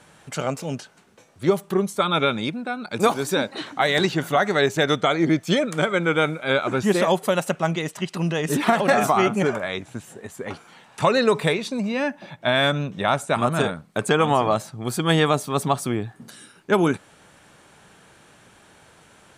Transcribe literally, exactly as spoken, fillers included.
Schranz und. Wie oft brunst du einer daneben dann? Also no. Das ist ja eine ehrliche Frage, weil es ist ja total irritierend, ne? Wenn du dann. Äh, aber Dir ist ja aufgefallen, dass der blanke Estrich drunter ist. Ja, oh, deswegen. Wahnsinn, ey. Es ist, es ist echt. Tolle Location hier. Ähm, ja, ist der Hammer. Erzähl, erzähl doch mal was. Wo sind wir hier? Was, was machst du hier? Jawohl.